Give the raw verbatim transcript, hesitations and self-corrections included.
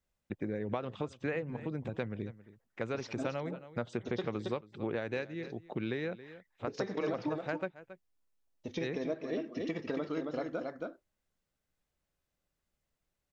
ابتدائي. وبعد ما تخلص ابتدائي المفروض انت هتعمل ايه. كذلك في ثانوي نفس الفكره بالظبط، واعدادي والكليه. فانت في تفتكر كل كلمات مرحله في ايه؟ حياتك. تفتكر ايه. كلمات ايه؟ تفتكر كلمات ايه التراك ده؟